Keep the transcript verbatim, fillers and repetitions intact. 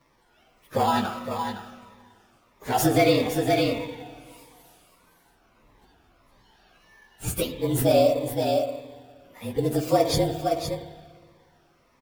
Rhino, Rhino. Crossing it in, crosses it in. Steepman's there, is there. Maybe the deflection, deflection.